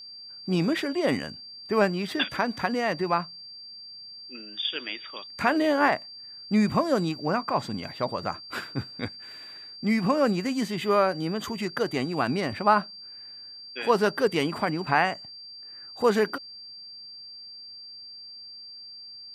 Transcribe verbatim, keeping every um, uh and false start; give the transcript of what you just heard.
你们是恋人，对吧？你是谈谈恋爱，对吧？嗯，是没错。谈恋爱，女朋友你，我要告诉你啊，小伙子啊，呵呵女朋友，你的意思是说你们出去各点一碗面是吧？或者各点一块牛排，或者是各。